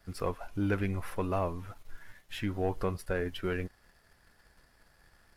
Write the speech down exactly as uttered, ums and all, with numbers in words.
of "Living for Love", she walked on stage wearing